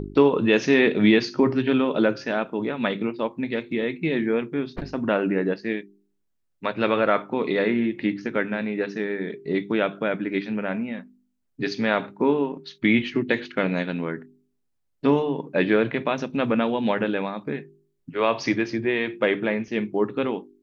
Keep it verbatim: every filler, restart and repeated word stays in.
तो जैसे VS code तो चलो अलग से ऐप हो गया, माइक्रोसॉफ्ट ने क्या किया है कि एज्योर पे उसने सब डाल दिया। जैसे मतलब अगर आपको एआई ठीक से करना नहीं, जैसे एक कोई आपको एप्लीकेशन बनानी है जिसमें आपको स्पीच टू टेक्स्ट करना है कन्वर्ट, तो एज्योर के पास अपना बना हुआ मॉडल है वहां पे, जो आप सीधे सीधे पाइपलाइन से इंपोर्ट करो